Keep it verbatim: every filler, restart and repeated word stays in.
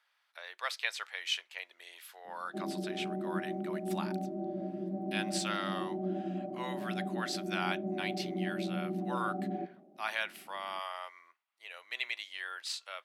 a breast cancer patient came to me for a consultation regarding going flat. And so over the course of that nineteen years of work, I had from, you know, many, many years of